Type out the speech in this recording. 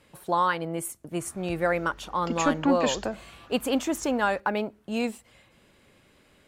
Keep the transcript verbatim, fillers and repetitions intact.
offline in this this new very much online world. It's interesting though. I mean, you've